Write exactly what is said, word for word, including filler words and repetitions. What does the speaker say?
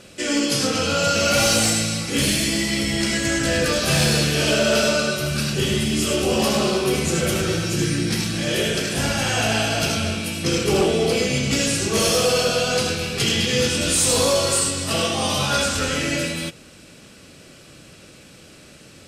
He's the one we turn to every time the going gets rough. He is the source of our strength.